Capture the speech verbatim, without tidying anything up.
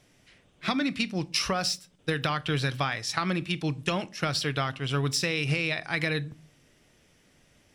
How many people trust their doctor's advice? How many people don't trust their doctors or would say, hey, I, I got to